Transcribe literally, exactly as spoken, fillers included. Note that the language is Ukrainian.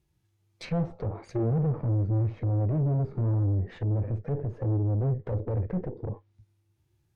Часто свій одяг вони змащували різними смолами, щоб захиститися від води та зберегти тепло.